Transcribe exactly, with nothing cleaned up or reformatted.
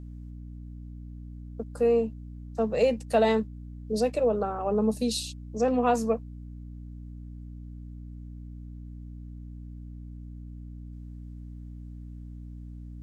اوكي. طب ايه الكلام؟ مذاكر ولا ولا مفيش زي المحاسبة؟